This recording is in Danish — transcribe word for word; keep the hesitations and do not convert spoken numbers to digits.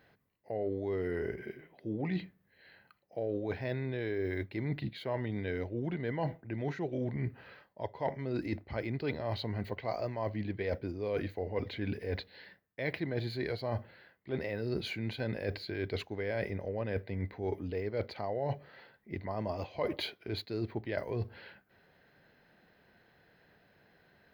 og øh, rolig. Og han øh, gennemgik så min øh, rute med mig, Lemosio-ruten, og kom med et par ændringer, som han forklarede mig ville være bedre i forhold til at akklimatisere sig. Blandt andet synes han, at øh, der skulle være en overnatning på Lava Tower, et meget, meget højt øh, sted på bjerget,